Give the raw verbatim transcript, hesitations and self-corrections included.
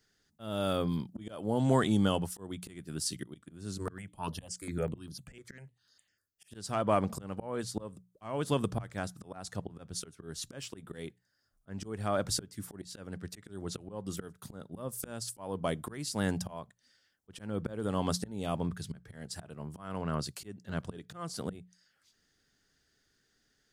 Um, we got one more email before we kick it to the Secret Weekly. This is Marie Pauljeski, who I believe is a patron. She says, "Hi, Bob and Clint. I've always loved, I always loved the podcast, but the last couple of episodes were especially great. I enjoyed how episode two forty-seven in particular was a well-deserved Clint love fest, followed by Graceland Talk, which I know better than almost any album because my parents had it on vinyl when I was a kid, and I played it constantly.